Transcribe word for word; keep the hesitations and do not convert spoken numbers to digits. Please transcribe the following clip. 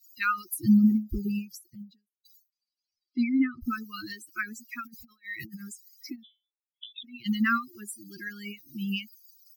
doubts and limiting beliefs and just figuring out who I was. I was a caterpillar, and then I was cocoon, and then out was literally me